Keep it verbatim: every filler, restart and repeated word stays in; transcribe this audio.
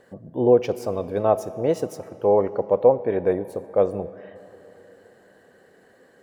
лочатся на двенадцать месяцев и только потом передаются в казну.